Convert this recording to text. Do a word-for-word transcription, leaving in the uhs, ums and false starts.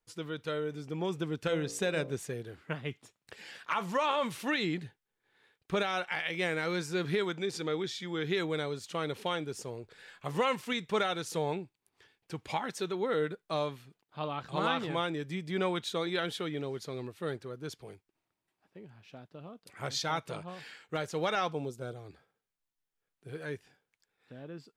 Divrei Torah. There's the most Divrei Torah said at the Seder. Right. Avraham Fried put out, again, I was here with Nissim. I wish you were here when I was trying to find the song. Avraham Fried put out a song to parts of the word of Halach Manya. Do, do you know which song? Yeah, I'm sure you know which song I'm referring to at this point. I think Hashata Hot. Hashata. Right. So what album was that on? The, I, that is